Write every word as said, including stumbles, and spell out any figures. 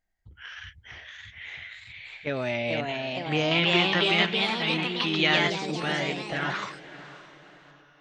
Qué bueno. Bien, bien, también. Ahí que ya desocupado del trabajo.